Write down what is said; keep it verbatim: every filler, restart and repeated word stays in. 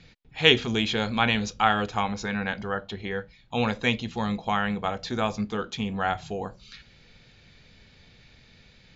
Hey Felicia, my name is Ira Thomas, Internet Director here. I want to thank you for inquiring about a two thousand thirteen RAV four.